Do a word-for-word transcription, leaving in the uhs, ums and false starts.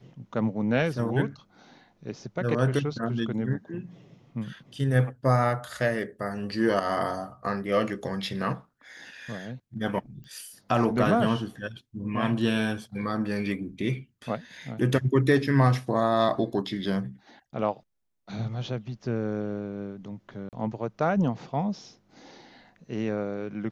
ou camerounaise C'est ou vrai, autre, et c'est pas c'est vrai quelque que chose c'est un que je connais beaucoup. légume Hmm. qui n'est pas très répandu à- en dehors du continent. Ouais, Mais bon, à c'est l'occasion, je dommage. serais sûrement Ouais, bien, sûrement bien y goûter. ouais, ouais. De ton côté, tu manges quoi au quotidien? Alors, euh, moi j'habite euh, donc euh, en Bretagne, en France, et euh, le